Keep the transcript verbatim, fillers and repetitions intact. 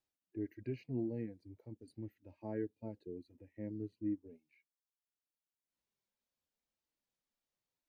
Their traditional lands encompass much of the higher plateaus of the Hamersley Range.